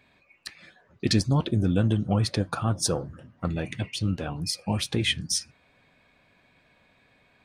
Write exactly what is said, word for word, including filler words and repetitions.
It is not in the London Oyster Card Zone, unlike Epsom Downs or stations.